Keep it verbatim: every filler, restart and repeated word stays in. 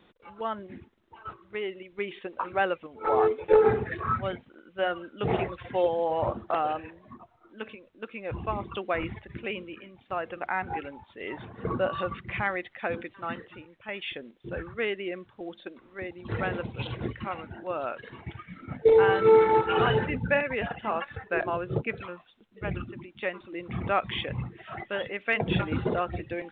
one really recent and relevant one was them looking for um, looking looking at faster ways to clean the inside of ambulances that have carried COVID nineteen patients. So really important, really relevant current work. And I did various tasks there. I was given a relatively gentle introduction, but eventually started doing